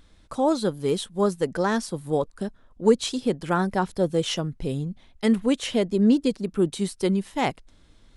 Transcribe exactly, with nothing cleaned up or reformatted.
Cause of this was the glass of vodka which he had drunk after the champagne, and which had immediately produced an effect.